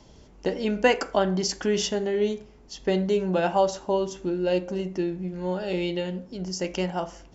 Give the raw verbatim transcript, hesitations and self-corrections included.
the impact on discretionary spending by households will likely to be more evident in the second half